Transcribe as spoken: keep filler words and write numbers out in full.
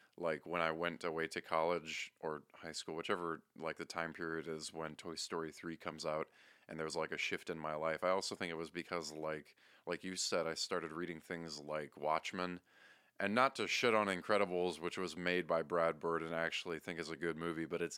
like when I went away to college or high school, whichever like the time period is when Toy Story three comes out, and there was like a shift in my life. I also think it was because like like you said, I started reading things like Watchmen, and not to shit on Incredibles, which was made by Brad Bird and I actually think is a good movie, but it's